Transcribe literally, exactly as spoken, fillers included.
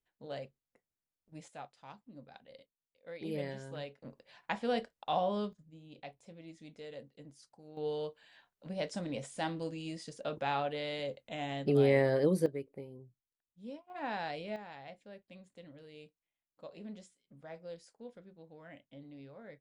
like we stop talking about it. Or even just Yeah. like, I feel like all of the activities we did at, in school, we had so many assemblies just about it. And like, Yeah, it was a big thing. yeah, yeah, I feel like things didn't really go, even just regular school for people who weren't in New York.